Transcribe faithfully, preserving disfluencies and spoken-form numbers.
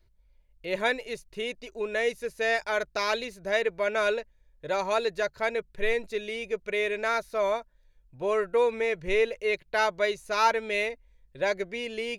एहन स्थिति उन्नैस सय अड़तालीस धरि बनल रहल जखन फ्रेन्च लीग प्रेरणासँ बोर्डोमे भेल एक टा बैसारमे रग्बी लीग